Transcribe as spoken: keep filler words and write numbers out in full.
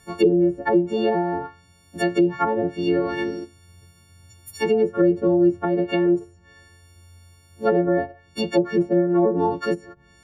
These ideas that they have you and it is great to always fight against whatever people consider normal, because